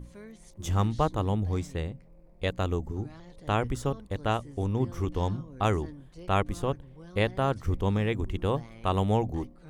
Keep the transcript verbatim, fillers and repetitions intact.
ঝাম্পা তালম হৈছে এটা লঘু, তাৰ পিছত এটা অনুধ্ৰুতম আৰু তাৰ পিছত এটা ধ্ৰুতমেৰে গঠিত তালমৰ গোট।